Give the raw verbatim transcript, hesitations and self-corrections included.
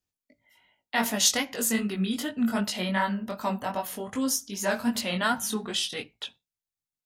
Er versteckt es in gemieteten Containern, bekommt aber Fotos dieser Container zugeschickt.